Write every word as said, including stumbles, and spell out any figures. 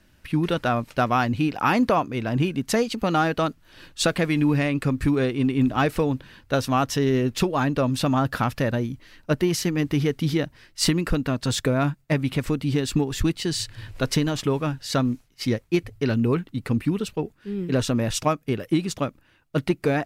computer, der, der var en hel ejendom eller en hel etage på en ejendom, så kan vi nu have en, computer, en, en iPhone, der svarer til to ejendomme, så meget kraft er der i. Og det er simpelthen det her, de her semiconductors gør, at vi kan få de her små switches, der tænder og slukker, som siger et eller nul i computersprog, mm. eller som er strøm eller ikke strøm. Og det gør,